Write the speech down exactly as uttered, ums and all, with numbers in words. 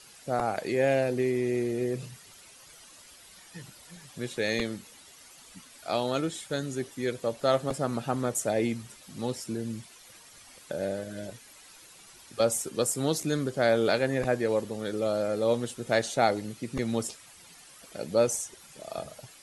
فيا ليل. مش يعني او ملوش فانز كتير. طب تعرف مثلا محمد سعيد؟ مسلم. آه بس بس مسلم بتاع الاغاني الهاديه برضه، اللي اللي هو مش بتاع الشعبي، ان في اتنين مسلم بس.